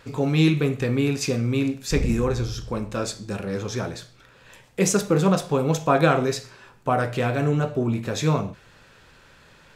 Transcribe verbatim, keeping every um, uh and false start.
cinco mil, veinte mil, cien mil seguidores en sus cuentas de redes sociales. Estas personas podemos pagarles para que hagan una publicación.